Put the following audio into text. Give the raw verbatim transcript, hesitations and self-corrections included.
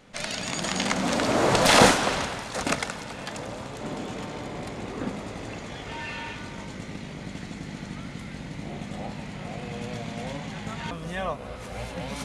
Nie no.